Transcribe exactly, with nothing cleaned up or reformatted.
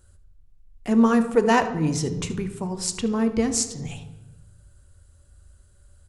Am I for that reason to be false to my destiny?